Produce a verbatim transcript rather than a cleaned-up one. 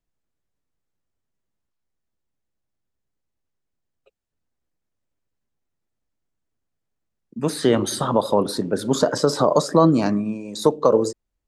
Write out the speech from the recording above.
بص، هي مش صعبة خالص. البسبوسة أساسها أصلا يعني سكر وزيت.